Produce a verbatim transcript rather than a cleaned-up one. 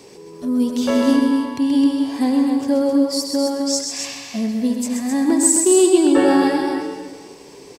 We keep behind closed doors. Every time I see you, I